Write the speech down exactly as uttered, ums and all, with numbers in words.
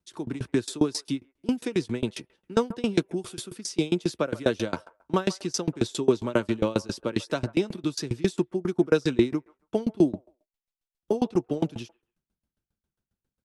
descobrir pessoas que, infelizmente, não têm recursos suficientes para viajar, mas que são pessoas maravilhosas para estar dentro do serviço público brasileiro. Ponto. Outro ponto de